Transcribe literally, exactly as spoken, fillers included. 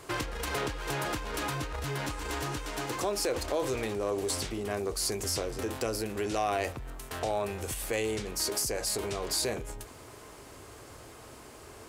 The concept of the Minlog was to be an analog synthesizer that doesn't rely on the fame and success of an old synth.